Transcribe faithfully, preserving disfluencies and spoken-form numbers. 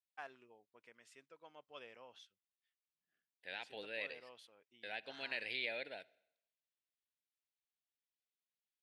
algo porque me siento como poderoso. Te da poder. Y, te da como ajá. energía, ¿verdad?